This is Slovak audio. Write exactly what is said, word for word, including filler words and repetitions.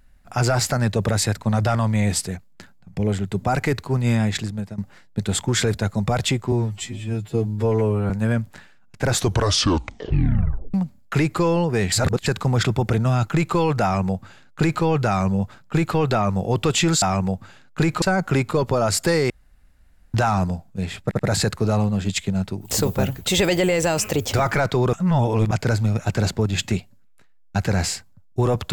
a zastane to prasiatko na danom mieste. Položili tú parketku, nie, a išli sme tam, sme to skúšali v takom parčíku, čiže to bolo, ja neviem. A teraz to prasiatko. Klikol, vieš, prasiatko mu išlo popri noha, klikol, dál mu, klikol, dál mu, klikol, dál mu, otočil sa, dál mu, klikol sa, klikol, povedal stej, dál mu, vieš, prasiatko dalo nožičky na tú. Super, čiže vedeli aj zaostriť. Dvakrát to urobil, no a teraz, mi, a teraz pôjdeš ty. A teraz urob to.